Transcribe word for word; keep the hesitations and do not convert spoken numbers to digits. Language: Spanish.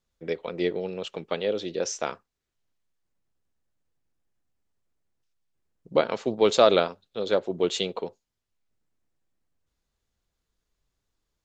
de Juan Diego unos compañeros y ya está. Bueno, fútbol sala, o sea, fútbol cinco.